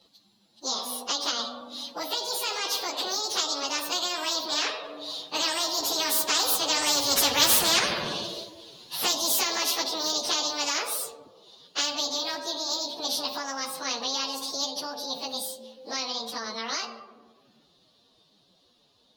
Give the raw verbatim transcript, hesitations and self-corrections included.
Yes, okay. Well, thank you so much for communicating with us. We're going to leave now. We're going to leave you to your space. We're going to leave you to rest now. Thank you so much for communicating with us. And we do not give you any permission to follow us home. We are just here to talk to you for this moment in time, all right?